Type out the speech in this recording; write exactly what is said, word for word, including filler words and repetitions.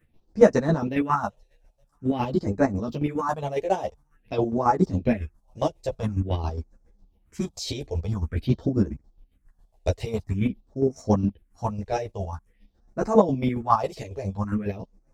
พี่อยากจะแนะนำได้ว่า why ที่แข็งแกร่งเราจะมี why เป็นอะไรก็ได้แต่ why ที่แข็งแกร่งมักจะเป็น why ที่ชี้ผลประโยชน์ไปที่ผู้อื่นประเทศนี้ผู้คนคนใกล้ตัวแล้วถ้าเรามี why ที่แข็งแกร่งตัวนั้นไว้แล้ว